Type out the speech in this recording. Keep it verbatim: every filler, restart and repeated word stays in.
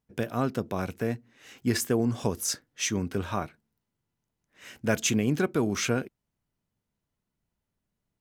pe altă parte, este un hoț și un tâlhar. Dar cine intră pe ușă